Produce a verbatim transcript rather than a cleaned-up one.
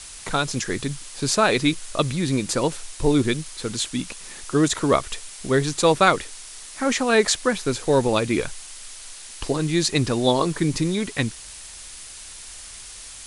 concentrated, society, abusing itself, polluted, so to speak, grows corrupt, wears itself out. How shall I express this horrible idea? Plunges into long, continued, and